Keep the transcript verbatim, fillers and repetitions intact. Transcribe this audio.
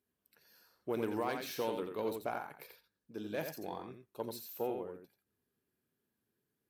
When the right shoulder goes back, the left one comes forward.